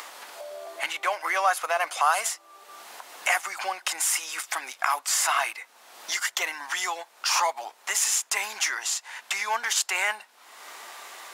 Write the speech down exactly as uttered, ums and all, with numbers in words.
And you don't realize what that implies? Everyone can see you from the outside. You could get in real trouble. This is dangerous. Do you understand?